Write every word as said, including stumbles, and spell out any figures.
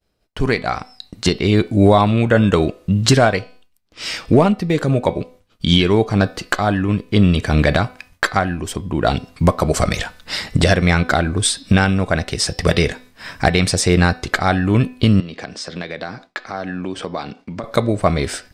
turedha jedhee waamuu danda'u jiraare. Wanti beekamuu qabu yeroo kanatti qaalluun inni kan gadaa qaalluu sobduudhaan bakka buufameera. Jaarmiyaan qaalluus naannoo kana keessatti badeera. Adeemsa seenaatti qaalluun inni kan sirna gadaa qaalluu sobaan bakka buufameef